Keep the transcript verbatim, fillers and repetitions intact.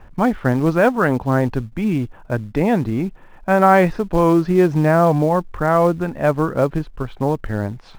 my friend was ever inclined to be a dandy, and I suppose he is now more proud than ever of his personal appearance.